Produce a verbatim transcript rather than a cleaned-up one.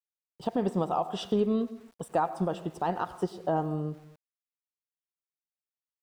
ich habe mir ein bisschen was aufgeschrieben. Es gab zum Beispiel zweiundachtzig ähm,